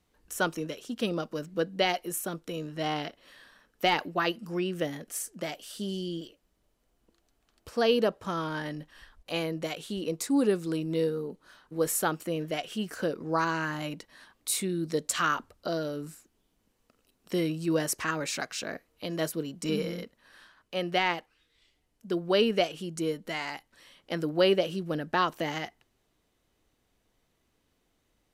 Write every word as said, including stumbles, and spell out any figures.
something that he came up with, but that is something that that white grievance that he played upon and that he intuitively knew was something that he could ride to the top of the U S power structure. And that's what he did. Mm-hmm. And that the way that he did that and the way that he went about that